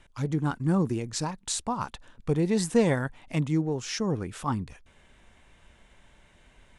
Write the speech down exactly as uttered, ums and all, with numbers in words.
I do not know the exact spot, but it is there, and you will surely find it.